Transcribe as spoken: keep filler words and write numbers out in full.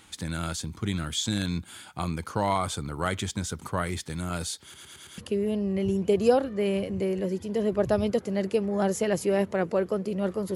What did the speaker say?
in us and putting our sin on the cross and the righteousness of Christ in us. Que viven en el interior de, de los distintos departamentos, tener que mudarse a las ciudades para poder continuar con sus